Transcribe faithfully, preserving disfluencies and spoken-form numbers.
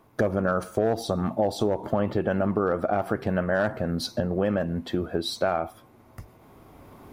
Governor Folsom also appointed a number of African Americans and women to his staff.